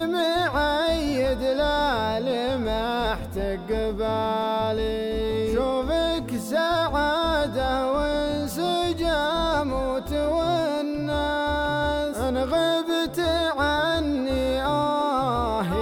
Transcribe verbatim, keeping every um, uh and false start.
معيد العالم احتق بالي شوفك سعادة وانسجام وتونس ان غبت عني آه